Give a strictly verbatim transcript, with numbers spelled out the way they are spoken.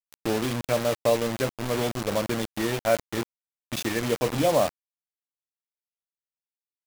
doğru imkanlar sağlanınca bunlar olduğu zaman demek ki herkes bir şeyleri yapabiliyor ama